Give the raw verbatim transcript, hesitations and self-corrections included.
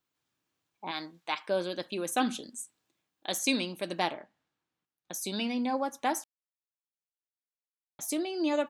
And that goes with a few assumptions. Assuming for the better. Assuming they know what's best. Assuming the other